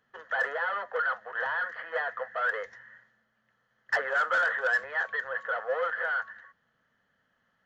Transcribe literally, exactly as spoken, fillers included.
voluntariado, con ambulancia, compadre, ayudando a la ciudadanía de nuestra bolsa.